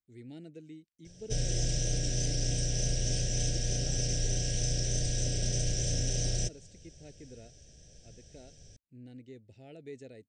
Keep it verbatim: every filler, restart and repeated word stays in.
ವಿಮಾನದಲ್ಲಿ ಇಬ್ಬರು ಅರೆಸ್ಟ್ ಕಿತ್ತು ಹಾಕಿದ್ರ ಅದಕ್ಕೆ ನನಗೆ ಭಾಳ ಬೇಜಾರಾಯ್ತು.